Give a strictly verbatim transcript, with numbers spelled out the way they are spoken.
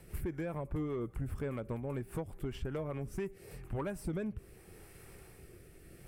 fait d'air un peu plus frais en attendant les fortes chaleurs annoncées pour la semaine